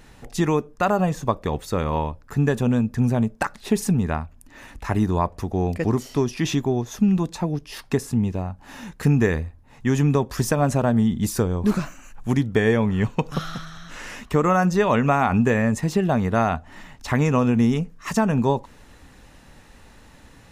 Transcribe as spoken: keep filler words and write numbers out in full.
억지로 따라 다닐 수밖에 없어요. 근데 저는 등산이 딱 싫습니다. 다리도 아프고 그치. 무릎도 쑤시고 숨도 차고 죽겠습니다. 근데 요즘 더 불쌍한 사람이 있어요. 누가? 우리 매형이요. 아... 결혼한 지 얼마 안 된 새신랑이라 장인 어른이 하자는 거